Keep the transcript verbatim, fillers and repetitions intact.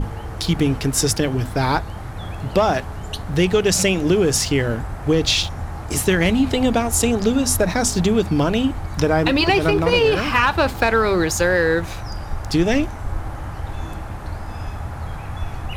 keeping consistent with that. But they go to Saint Louis here, which, is there anything about Saint Louis that has to do with money that I'm I mean, I think they have a Federal Reserve. Do they?